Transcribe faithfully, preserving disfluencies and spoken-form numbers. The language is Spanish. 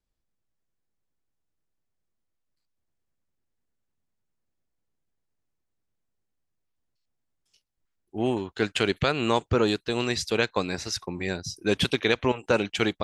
Uh, que el choripán no, pero yo tengo una historia con esas comidas. De hecho, te quería preguntar, ¿el choripán